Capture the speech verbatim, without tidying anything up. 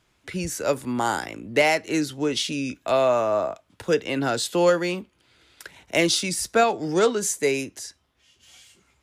peace of mind. That is what she uh put in her story. And she spelt real estate